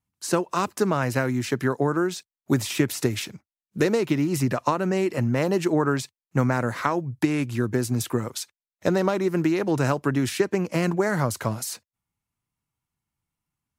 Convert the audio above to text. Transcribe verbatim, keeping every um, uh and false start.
So optimize how you ship your orders with ShipStation. They make it easy to automate and manage orders no matter how big your business grows. And they might even be able to help reduce shipping and warehouse costs.